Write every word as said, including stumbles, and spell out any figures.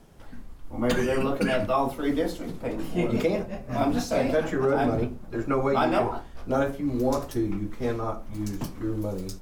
Well, maybe they're looking at all three districts paying for it. You can't. I'm just saying. That's your road I'm, money. There's no way you I know. Can. Not if you want to. You cannot use your money